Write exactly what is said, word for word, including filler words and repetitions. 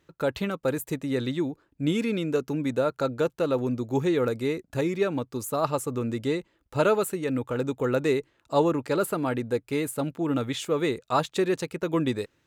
ಕಠಿಣ ಪರಿಸ್ಥಿತಿಯಲ್ಲಿಯೂ ನೀರಿನಿಂದ ತುಂಬಿದ ಕಗ್ಗತ್ತಲ ಒಂದು ಗುಹೆಯೊಳಗೆ ಧೈರ್ಯ ಮತ್ತು ಸಾಹಸದೊಂದಿಗೆ ಭರವಸೆಯನ್ನು ಕಳೆದುಕೊಳ್ಳದೆ ಅವರು ಕೆಲಸ ಮಾಡಿದ್ದಕ್ಕೆ ಸಂಪೂರ್ಣ ವಿಶ್ವವೇ ಆಶ್ಚರ್ಯಚಕಿತಗೊಂಡಿದೆ.